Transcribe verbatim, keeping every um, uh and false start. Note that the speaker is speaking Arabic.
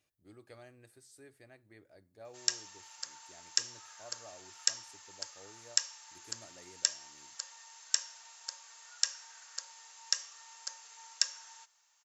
بيقولوا كمان ان في الصيف هناك بيبقى الجو بس يعني كلمة حر او الشمس بتبقى قوية، دي كلمة قليلة يعني.